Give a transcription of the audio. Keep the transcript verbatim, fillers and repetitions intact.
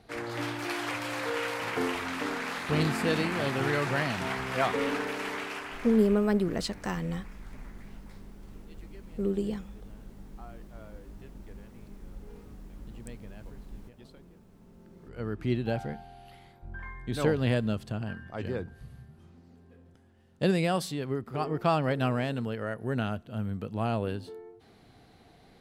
Queen City of the Rio Grande. Yeah. พรุ่งนี้มันวันหยุดราชการนะรู้หรือยังDid you make an effort? Yes, I did. A repeated effort? You no. certainly had enough time. I Jim. did. Anything else? Yeah, we're we're calling right now randomly, or we're not. I mean, but Lyle is.